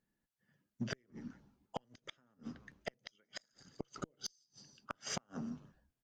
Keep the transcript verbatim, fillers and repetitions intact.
Ddim, ond pan, edrych, wrth gwrs, a phan.